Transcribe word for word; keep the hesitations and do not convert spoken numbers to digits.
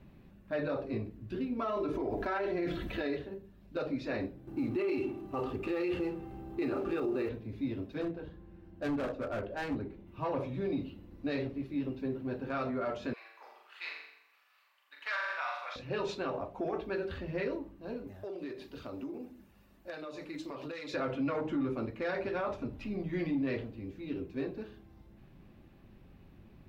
hij dat in drie maanden voor elkaar heeft gekregen, dat hij zijn idee had gekregen in april negentien vierentwintig en dat we uiteindelijk half juni negentien vierentwintig met de radio-uitzending konden beginnen. De kerkraad was heel snel akkoord met het geheel, hè, om dit te gaan doen. En als ik iets mag lezen uit de notulen van de kerkenraad van tien juni negentien vierentwintig...